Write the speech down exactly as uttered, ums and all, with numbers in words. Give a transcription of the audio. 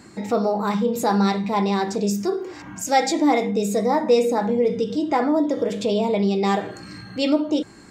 తత్వము అహింసా మార్గాన్ని ఆచరిస్తూ స్వచ్ఛ భారత్ దిశగా దేశ అభివృద్ధికి తమ వంతు కృషి చేయాలని అన్నారు. విముక్తి